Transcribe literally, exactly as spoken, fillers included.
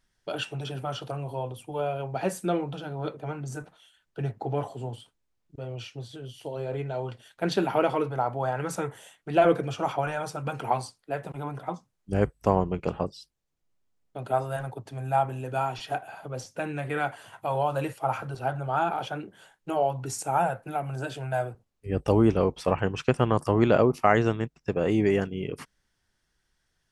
مبقاش منتشر فيها الشطرنج خالص، وبحس انها منتشره كمان بالذات بين الكبار خصوصا، مش مش الصغيرين، او ال- كانش اللي حواليا خالص بيلعبوها. يعني مثلا من اللعبه اللي كانت مشهوره حواليا مثلا بنك الحظ، لعبت قبل كده بنك الحظ. لعبت طبعا بنك الحظ. بنك الحظ ده انا كنت من اللعب اللي بعشقها، بستنى كده او اقعد الف على حد صاحبنا معاه عشان نقعد بالساعات نلعب ما نزهقش من اللعبه. هي طويلة أوي بصراحة، هي مشكلتها إنها طويلة أوي، فعايزة إن أنت تبقى إيه يعني